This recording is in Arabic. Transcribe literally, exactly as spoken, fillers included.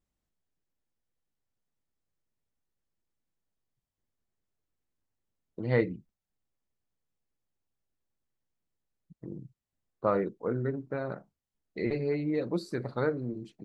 الهادي. طيب قول لي انت، ايه هي، بص خلينا مش